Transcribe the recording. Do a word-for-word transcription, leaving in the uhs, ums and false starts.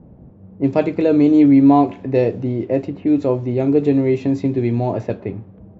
in particular many remarked that the attitudes of the younger generation seem to be more accepting